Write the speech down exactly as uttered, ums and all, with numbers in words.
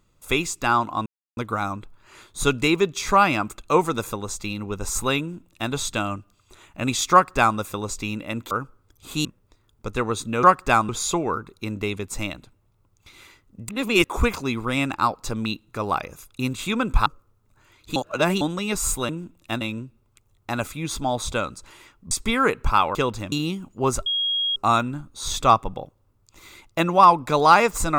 face down on the ground. So David triumphed over the Philistine with a sling and a stone, and he struck down the Philistine and killed he, but there was no struck down the sword in David's hand. David quickly ran out to meet Goliath. In human power, he had only a sling and a few small stones. Spirit power killed him. He was unstoppable. And while Goliath's and